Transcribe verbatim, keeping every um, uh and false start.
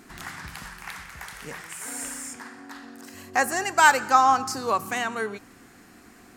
Yes. Has anybody gone to a family reunion